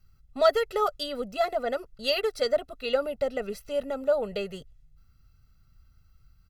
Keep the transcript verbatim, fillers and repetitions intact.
మొదట్లో ఈ ఉద్యానవనం ఏడు చదరపు కిలోమీటర్ల విస్తీర్ణంలో ఉండేది.